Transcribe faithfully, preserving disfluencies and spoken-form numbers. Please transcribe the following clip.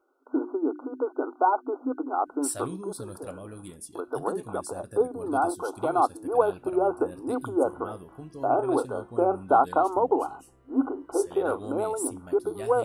Saludos a nuestra amable audiencia. Antes de comenzar, te recuerdo que suscribas a este canal para mantenerte informado con todo lo relacionado con el mundo de los concursos. Selena Gomez sin maquillaje